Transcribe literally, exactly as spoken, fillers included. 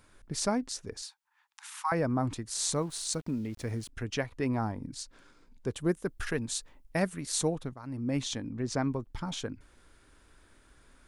Besides this, the fire mounted so suddenly to his projecting eyes that with the prince every sort of animation resembled passion.